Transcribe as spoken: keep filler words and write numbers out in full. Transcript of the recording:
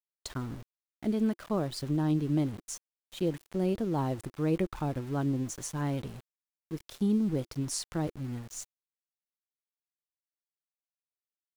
time, and in the course of ninety minutes she had flayed alive the greater part of London society, with keen wit and sprightliness.